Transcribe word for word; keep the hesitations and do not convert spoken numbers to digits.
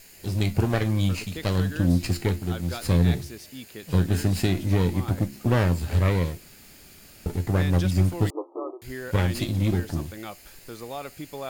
z nejpromarnějších talentů české hudební scény. Myslím si, že i pokud u nás hraje, jak vám nabízím v rámci indie rocku,